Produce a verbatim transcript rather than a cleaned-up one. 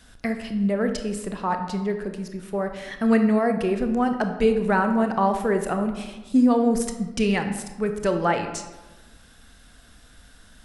Eric had never tasted hot ginger cookies before, and when Nora gave him one, a big round one all for his own, he almost danced with delight.